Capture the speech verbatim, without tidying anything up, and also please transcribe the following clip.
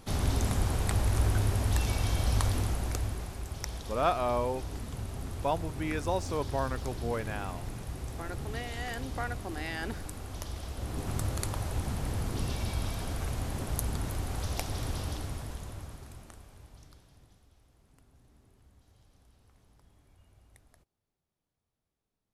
But uh-oh. Bumblebee is also a barnacle boy now. Barnacle man, barnacle man.